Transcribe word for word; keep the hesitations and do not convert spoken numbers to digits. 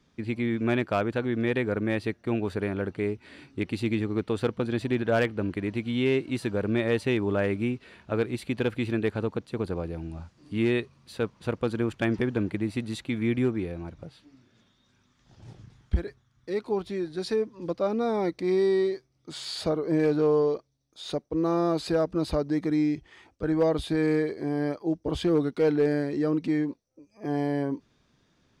थी कि मैंने कहा भी था कि मेरे घर में ऐसे क्यों घुस रहे हैं लड़के, ये किसी किसी को, तो सरपंच ने सीधी डायरेक्ट धमकी दी थी कि ये इस घर में ऐसे ही बुलाएगी, अगर इसकी तरफ किसी ने देखा तो कच्चे को चबा जाऊंगा। ये सब सरपंच ने उस टाइम पे भी धमकी दी थी, जिसकी वीडियो भी है हमारे पास। फिर एक और चीज़ जैसे बताना कि सर ये जो सपना से आपने शादी करी, परिवार से ऊपर से होके कह लें या उनकी